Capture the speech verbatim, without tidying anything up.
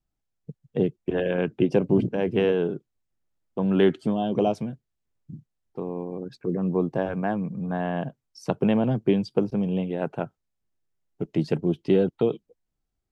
एक टीचर पूछता है कि तुम लेट क्यों आए हो क्लास में। तो स्टूडेंट बोलता है, मैम मैं सपने में ना प्रिंसिपल से मिलने गया था। तो टीचर पूछती है, तो